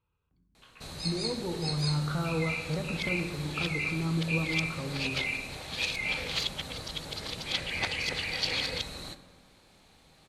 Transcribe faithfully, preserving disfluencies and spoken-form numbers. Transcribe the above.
Muwogo ono akaawa era tusaanye ku mukazi tunaamukubamu akawunga.